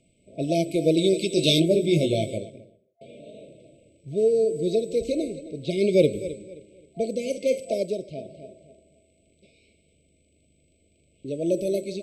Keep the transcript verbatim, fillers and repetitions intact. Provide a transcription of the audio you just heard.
अल्लाह के वलियों की तो जानवर भी हया करते, वो गुजरते थे ना तो जानवर भी। बगदाद का एक ताजर था, जब अल्लाह ताला किसी